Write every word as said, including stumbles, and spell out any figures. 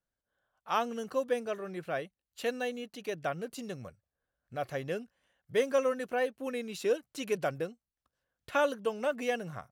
आं नोंखौ बेंगाल'रनिफ्राय चेन्नाईनि टिकेट दाननो थिनदोंमोन, नाथाय नों बेंगाल'रनिफ्राय पुणेनिसो टिकेट दानदों। थाल दं ना गैया नोंहा?